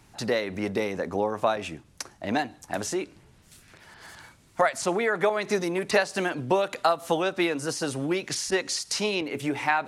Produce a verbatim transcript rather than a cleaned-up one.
today be a day that glorifies you. Amen. Have a seat. All right, so we are going through the New Testament book of Philippians. This is week sixteen. If you have